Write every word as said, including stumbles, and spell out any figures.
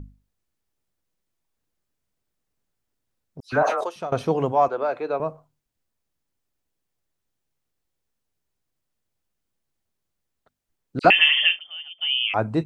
بس بقى نخش على شغل بعض بقى كده بقى. لا، عديت